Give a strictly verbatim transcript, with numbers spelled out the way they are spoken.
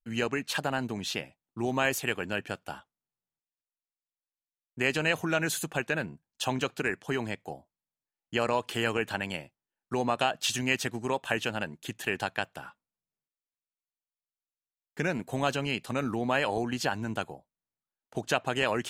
위협을 차단한 동시에 로마의 세력을 넓혔다. 내전의 혼란을 수습할 때는 정적들을 포용했고 여러 개혁을 단행해 로마가 지중해 제국으로 발전하는 기틀을 닦았다. 그는 공화정이 더는 로마에 어울리지 않는다고 복잡하게 얽힌